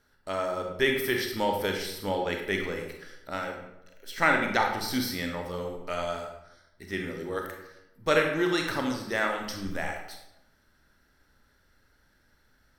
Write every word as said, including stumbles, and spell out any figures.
uh, big fish, small fish, small lake, big lake. Uh, I was trying to be Doctor Seussian, although uh, it didn't really work. But it really comes down to that.